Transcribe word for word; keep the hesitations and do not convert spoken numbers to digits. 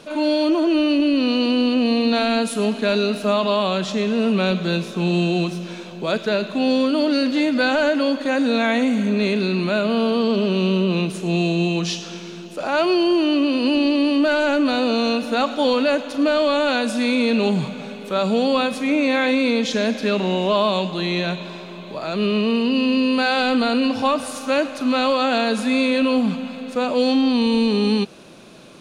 يكون الناس كالفراش المبثوث وتكون الجبال كالعهن المنفوش فأما من ثقلت موازينه فهو في عيشة راضية وأما من خفت موازينه فأم